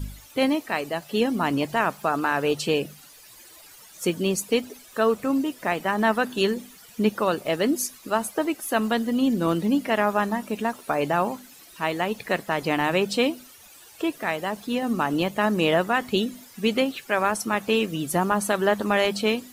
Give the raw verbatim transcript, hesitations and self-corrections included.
તેને કાયદાકીય માન્યતા આપવામાં આવે છે. સિડની સ્થિત કૌટુંબિક કાયદાના વકીલ નિકોલ એવન્સ વાસ્તવિક સંબંધની નોંધણી કરાવવાના કેટલાક ફાયદાઓ હાઇલાઇટ કરતા જણાવે છે કે કાયદાકીય માન્યતા મેળવવાથી વિદેશ પ્રવાસ માટે વિઝામાં સવલત મળે છે,